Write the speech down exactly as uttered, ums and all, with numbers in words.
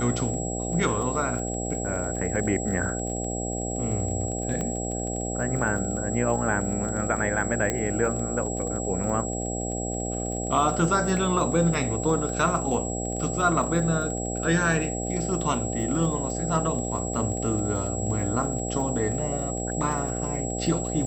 Điều chủng không hiểu ở đâu ra. Ờ, thấy hơi bịp nhỉ. Ừ, thế. Thế nhưng mà như ông làm dạo này làm bên đấy thì lương lậu ổn đúng không? À, thực ra như lương lậu bên ngành của tôi nó khá là ổn. Thực ra là bên uh, a i đi, kỹ sư thuần thì lương nó sẽ dao động khoảng tầm từ uh, mười lăm cho đến uh, ba mươi hai triệu khi